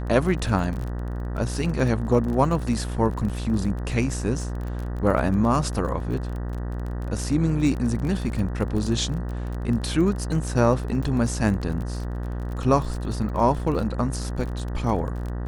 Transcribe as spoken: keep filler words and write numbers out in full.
every time. I think I have got one of these four confusing cases where I am master of it. A seemingly insignificant preposition intrudes itself into my sentence, clothed with an awful and unsuspected power,